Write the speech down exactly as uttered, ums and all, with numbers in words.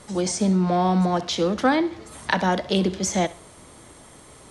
we're seeing more and more children, about eighty percent